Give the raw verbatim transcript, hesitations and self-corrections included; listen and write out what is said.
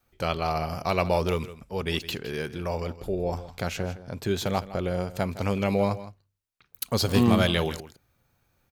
alla, alla badrum. Och det gick, det la väl på kanske en tusenlapp eller femtonhundra månad. Och så fick mm. man välja olika.